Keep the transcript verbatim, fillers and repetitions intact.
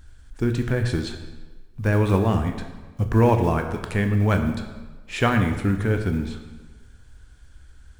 Thirty paces. There was a light, a broad light that came and went, shining through curtains.